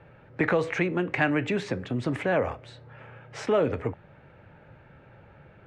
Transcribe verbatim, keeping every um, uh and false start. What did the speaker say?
because treatment can reduce symptoms and flare-ups, slow the progression.